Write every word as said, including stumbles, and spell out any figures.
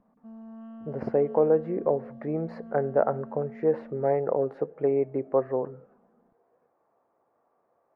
The psychology of dreams and the unconscious mind also play a deeper role.